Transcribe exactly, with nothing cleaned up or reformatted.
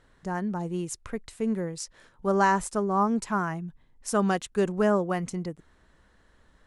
done by these pricked fingers, will last a long time, so much goodwill went into them.